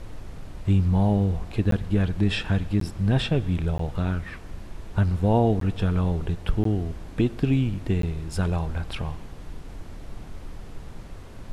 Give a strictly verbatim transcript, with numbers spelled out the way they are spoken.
ای ماه که در گردش هرگز نشوی لاغر، انوار جلال تو بدریده ضلالت را.